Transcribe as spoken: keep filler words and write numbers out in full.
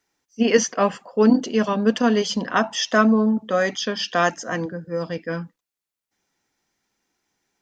Sie ist aufgrund ihrer mütterlichen Abstammung deutsche Staatsangehörige.